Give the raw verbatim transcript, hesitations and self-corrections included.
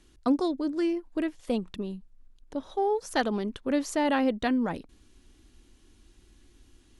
Uncle Woodley would have thanked me. The whole settlement would have said I had done right.